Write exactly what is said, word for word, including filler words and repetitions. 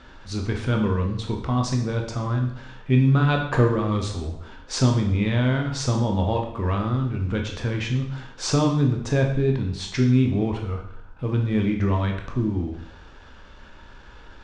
of ephemerans were passing their time in mad carousal, some in the air, some on the hot ground and vegetation, some in the tepid and stringy water of a nearly dried pool.